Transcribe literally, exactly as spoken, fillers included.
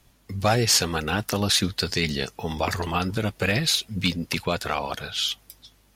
Va ésser menat a la Ciutadella, on va romandre pres vint-i-quatre hores.